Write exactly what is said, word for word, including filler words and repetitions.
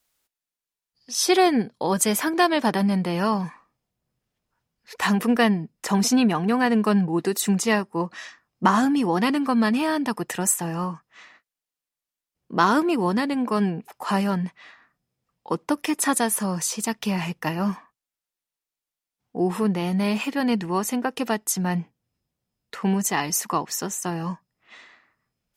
실은 어제 상담을 받았는데요. 당분간 정신이 명령하는 건 모두 중지하고 마음이 원하는 것만 해야 한다고 들었어요. 마음이 원하는 건 과연 어떻게 찾아서 시작해야 할까요? 오후 내내 해변에 누워 생각해봤지만 도무지 알 수가 없었어요.